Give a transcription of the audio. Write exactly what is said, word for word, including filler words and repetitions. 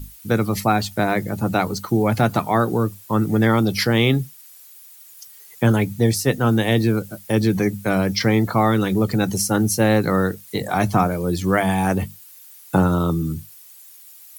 bit of a flashback. I thought that was cool. I thought the artwork on when they're on the train and like they're sitting on the edge of edge of the uh, train car and like looking at the sunset, or it, I thought it was rad. Um,